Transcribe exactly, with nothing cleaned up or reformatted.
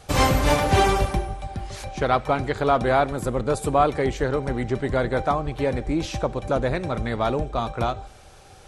शराब कांड के खिलाफ बिहार में जबरदस्त उबाल। कई शहरों में बीजेपी कार्यकर्ताओं ने किया नीतीश का पुतला दहन। मरने वालों का आंकड़ा